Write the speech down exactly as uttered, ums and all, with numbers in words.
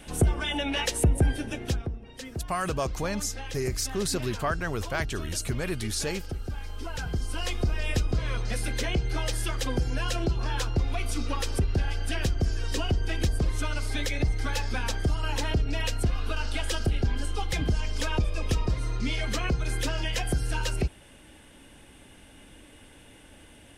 It's part about Quince. They exclusively partner with factories committed to safe.